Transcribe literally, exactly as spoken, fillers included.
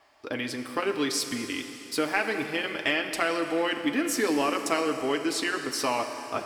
and he's incredibly speedy. So having him and Tyler Boyd, we didn't see a lot of Tyler Boyd this year, but saw a